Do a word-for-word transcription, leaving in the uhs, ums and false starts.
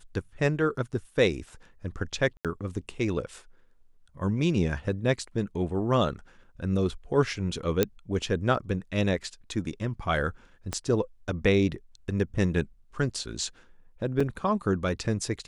defender of the faith and protector of the Caliph. Armenia had next been overrun, and those portions of it which had not been annexed to the empire and still obeyed independent princes had been conquered by ten sixty